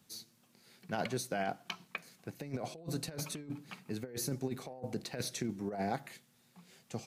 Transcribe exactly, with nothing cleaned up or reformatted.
Not just that. The thing that holds a test tube is very simply called the test tube rack. To